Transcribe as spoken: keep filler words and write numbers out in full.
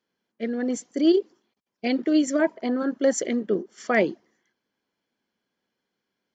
N one is three. N two is what? N one plus N two, five.